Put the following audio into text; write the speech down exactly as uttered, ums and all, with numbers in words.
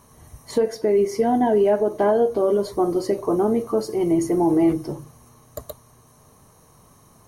Su expedición había agotado todos los fondos económicos en ese momento.